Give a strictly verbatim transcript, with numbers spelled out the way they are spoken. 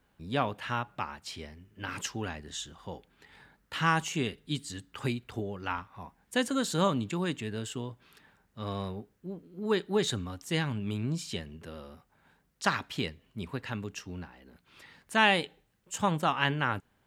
要他把钱拿出来的时候，他却一直推拖拉、哦、在这个时候你就会觉得说呃，为为什么这样明显的诈骗你会看不出来呢？在创造安娜